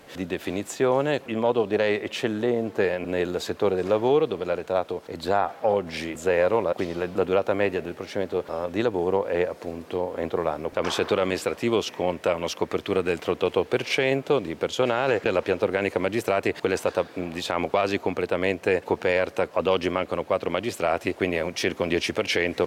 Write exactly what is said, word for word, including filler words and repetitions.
di definizione, in modo direi eccellente nel settore del lavoro, dove l'arretrato è già oggi zero, quindi la durata media del procedimento di lavoro è appunto entro l'anno. Il settore amministrativo sconta una scopertura del trentotto per cento di personale, la pianta organica magistrati, quella è stata diciamo quasi completamente coperta, ad oggi mancano quattro magistrati, quindi è un circa un dieci per cento.